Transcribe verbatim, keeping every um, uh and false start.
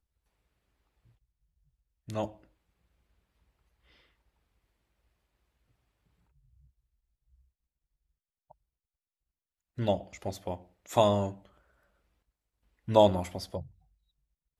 Non. Non, je pense pas. Enfin, non, non, je pense pas.